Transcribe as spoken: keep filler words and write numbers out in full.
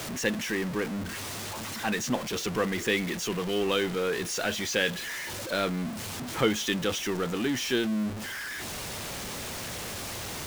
century in Britain. And it's not just a Brummie thing, it's sort of all over. It's, as you said, um, post-industrial revolution,